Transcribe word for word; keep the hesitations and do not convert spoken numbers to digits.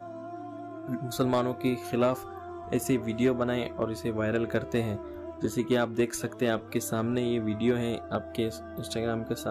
मुसलमानों के खिलाफ ऐसे वीडियो बनाए और इसे वायरल करते हैं। जैसे कि आप देख सकते हैं, आपके सामने ये वीडियो है, आपके इंस्टाग्राम के सामने।